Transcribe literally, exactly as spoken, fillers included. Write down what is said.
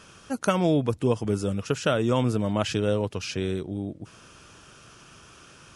כמה הוא בטוח בזה, אני חושב שהיום זה ממש ערער אותו שהוא...